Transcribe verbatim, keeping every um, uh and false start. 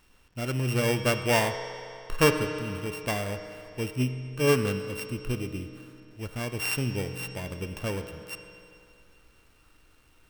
Mademoiselle Vaubois, perfect in her style, was the ermine of stupidity, without a single spot of intelligence.